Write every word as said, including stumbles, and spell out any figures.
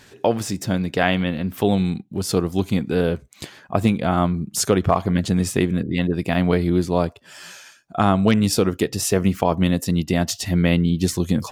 obviously turned the game, and, and Fulham was sort of looking at the, I think um, Scotty Parker mentioned this even at the end of the game, where he was like, um, when you sort of get to seventy-five minutes and you're down to ten men, you're just looking at